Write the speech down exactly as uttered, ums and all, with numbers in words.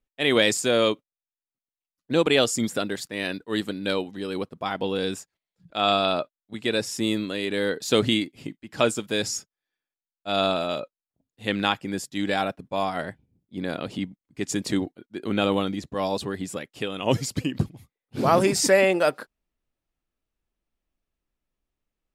Anyway, so nobody else seems to understand or even know really what the Bible is. Uh, we get a scene later. So he, he because of this, uh, him knocking this dude out at the bar, you know, he gets into another one of these brawls where he's like killing all these people while he's saying a